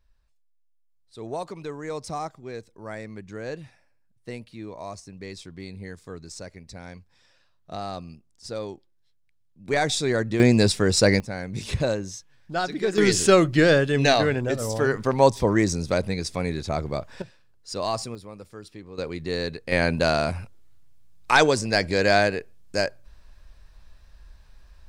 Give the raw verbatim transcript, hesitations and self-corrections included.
So welcome to Real Talk with Ryan Madrid. Thank you, Austin Bass, for being here for the second time. Um, so we actually are doing this for a second time because not because it was so good and no, we're doing another it's one. For, for multiple reasons, but I think it's funny to talk about. So Austin was one of the first people that we did, and uh, I wasn't that good at it. That